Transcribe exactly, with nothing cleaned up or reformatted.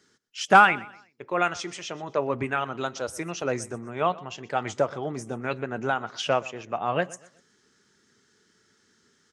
שתיים, לכל האנשים ששמעו את הוובינר נדל"ן שעשינו, של ההזדמנויות, מה שנקרא משדר חירום, הזדמנויות בנדל"ן עכשיו שיש בארץ.